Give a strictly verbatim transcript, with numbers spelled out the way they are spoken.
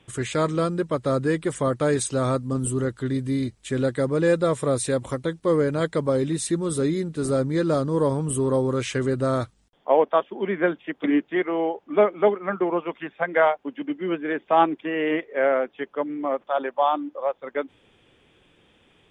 فشار لاندې پتا دی کې فاټا اصلاحات منزور کړي دي چې لکه بلې د افراسیاب خټک په وینا قبایلی سیمو ځای انتظامیه لا نور هم زوره ور شوې ده. او تاسو ولیدل چې په تیرو لنډو ورځو کې څنګه په جنوبي وزیرستان کې چې کوم طالبان را څرګند